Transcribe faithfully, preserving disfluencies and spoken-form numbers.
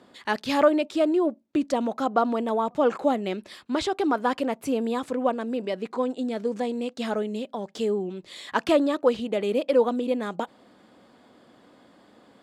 Kiharo-inĩ kia New Peter Mokaba mwena wa Paul Kwane macoke mathake na timu ya bũrũri wa Namibia thikũ inya thutha-inĩ kiharo-inĩ o kĩu. Kenya kwa ihinda rĩrĩ ĩrũgamĩire namba